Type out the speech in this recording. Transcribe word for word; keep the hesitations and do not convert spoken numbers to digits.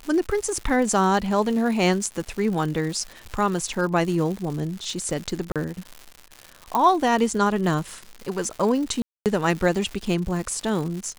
When the Princess Parizade held in her hands the three wonders promised her by the old woman, she said to the bird, "All that is not enough. It was owing to you that my brothers became black stones.